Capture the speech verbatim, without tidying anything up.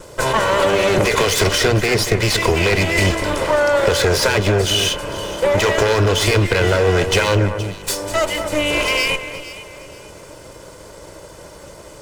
de construcción de este disco, Let It Be. Los ensayos, Yoko Ono siempre al lado de John.